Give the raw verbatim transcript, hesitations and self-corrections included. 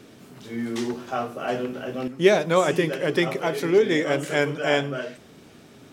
Do you have? I don't. I don't. Yeah. No. I think. I think absolutely. And and and. That,